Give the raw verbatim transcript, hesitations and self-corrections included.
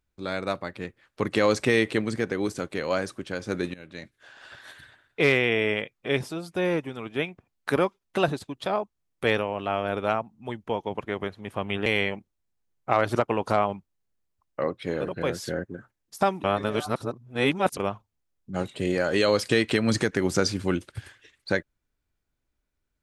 La verdad, ¿para qué? Porque a vos, ¿qué, qué música te gusta o qué? ¿O has escuchado esas de Junior Jane? Eh, esos de Junior Jane, creo que las he escuchado, pero la verdad muy poco, porque pues mi familia eh, a veces la colocaban, Ok, pero ok, ok, pues ok. están hay más, ¿verdad? Ok, ya. ¿Y a vos qué, qué música te gusta así full? O sea,